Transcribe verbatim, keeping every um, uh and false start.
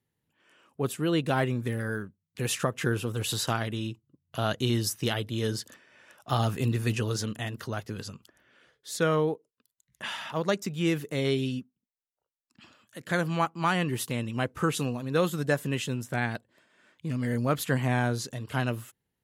What's really guiding their their structures of their society uh, is the ideas of individualism and collectivism. So I would like to give a, a kind of my, my understanding, my personal – I mean those are the definitions that, you know, Merriam-Webster has and kind of